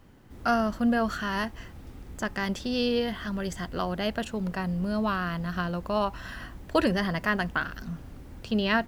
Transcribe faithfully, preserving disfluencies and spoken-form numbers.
เอ่อคุณเบลคะจากการที่ทางบริษัทเราได้ประชุมกันเมื่อวานนะคะแล้วก็พูดถึงสถานการณ์ต่างๆทีเนี้ย